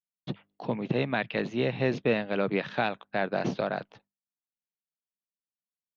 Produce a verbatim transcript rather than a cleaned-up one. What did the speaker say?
کمیته مرکزی حزب انقلابی خلق در دست دارد.